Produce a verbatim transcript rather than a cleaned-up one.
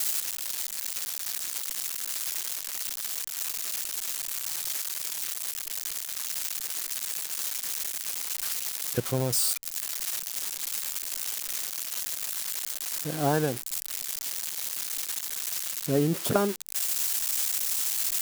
Yapamaz. Ya, aynen. Ya imkan